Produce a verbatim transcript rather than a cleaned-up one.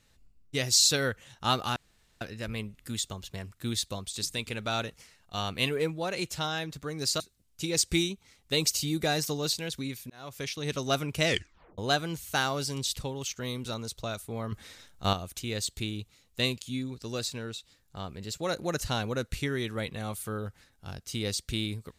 Yes, sir. Um, I, I mean, goosebumps, man. Goosebumps just thinking about it. Um, and, and what a time to bring this up. T S P, thanks to you guys, the listeners, we've now officially hit eleven K. eleven thousand total streams on this platform uh, of T S P. Thank you, the listeners. Um, and just what a, what a time, what a period right now for uh, T S P.